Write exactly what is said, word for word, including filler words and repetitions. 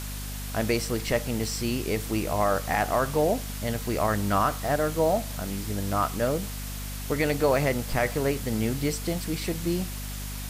I'm basically checking to see if we are at our goal, and if we are not at our goal, I'm using the not node. We're going to go ahead and calculate the new distance we should be.